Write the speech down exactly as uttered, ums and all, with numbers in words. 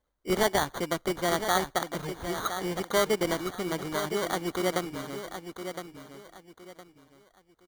Il ragazzo battezza la carta il ricordo dell'amico immaginario a Vittoria D'Ambire.